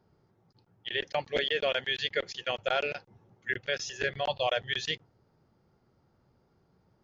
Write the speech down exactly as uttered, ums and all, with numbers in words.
Il est employé dans la musique occidentale, plus précisément dans la musique